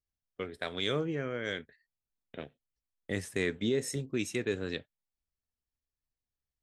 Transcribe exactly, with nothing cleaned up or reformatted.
Porque está muy obvio, weón. No. Este, diez cinco y siete socio.